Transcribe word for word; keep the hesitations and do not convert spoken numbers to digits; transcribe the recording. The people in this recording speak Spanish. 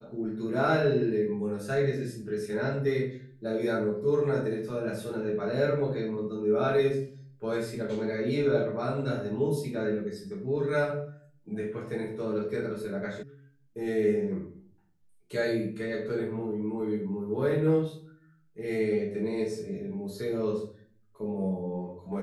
cultural en Buenos Aires es impresionante, la vida nocturna, tenés todas las zonas de Palermo, que hay un montón de bares, podés ir a comer ahí, ver bandas de música, de lo que se te ocurra, después tenés todos los teatros en la calle, eh, que hay, que hay actores muy, muy, muy buenos, eh, tenés eh, museos como, como